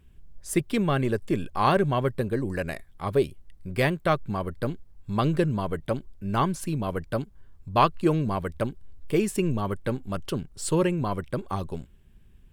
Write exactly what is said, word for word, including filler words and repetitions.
சிக்கிம் மாநிலத்தில் ஆறு மாவட்டங்கள் உள்ளன, அவை கேங்டாக் மாவட்டம், மங்கன் மாவட்டம், நாம்சி மாவட்டம், பாக்யோங் மாவட்டம், கெய்ஸிங் மாவட்டம் மற்றும் ஸோரெங் மாவட்டம் ஆகும்.